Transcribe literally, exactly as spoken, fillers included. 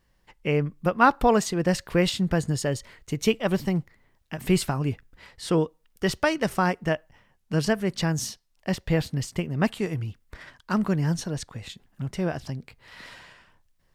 Um, but my policy with this question business is to take everything at face value. So despite the fact that there's every chance this person is taking the mickey out of me, I'm going to answer this question and I'll tell you what I think.